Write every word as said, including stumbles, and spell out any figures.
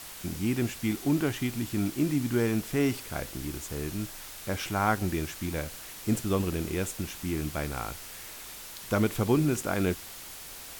in jedem Spiel unterschiedlichen individuellen Fähigkeiten jedes Helden erschlagen den Spieler, insbesondere in den ersten Spielen, beinahe. Damit verbunden ist eine